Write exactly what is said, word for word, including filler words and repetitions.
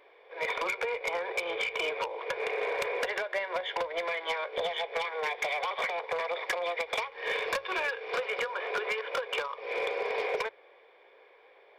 Службы эн эйч кей World. Предлагаем вашему вниманию ежедневную передачу на русском языке, которую мы ведем из студии в Токио.